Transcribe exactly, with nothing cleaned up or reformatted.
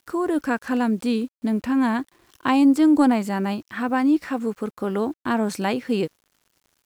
बेखौ रोखा खालाम दि नोंथाङा आयेनजों गनायजानाय हाबानि खाबुफोरखौल' आर'जलाइ होयो।